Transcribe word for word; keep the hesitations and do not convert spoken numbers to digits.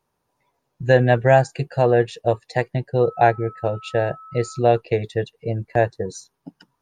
The Nebraska College of Technical Agriculture is located in Curtis.